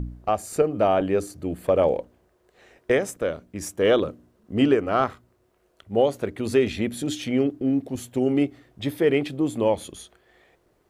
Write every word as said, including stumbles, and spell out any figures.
as sandálias do faraó. Esta estela milenar mostra que os egípcios tinham um costume diferente dos nossos.